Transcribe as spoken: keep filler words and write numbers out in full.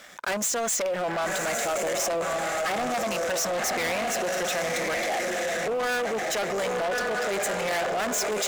I'm still a stay-at-home mom to my toddler, so I don't have any personal experience with returning to work yet, or with juggling multiple plates in the air at once, which